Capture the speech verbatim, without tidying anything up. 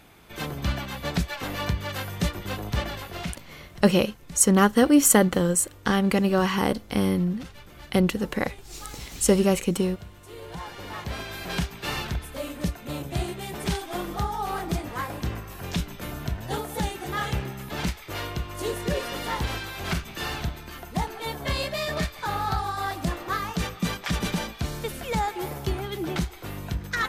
Okay, so now that we've said those, I'm going to go ahead and end with a prayer. So if you guys could do.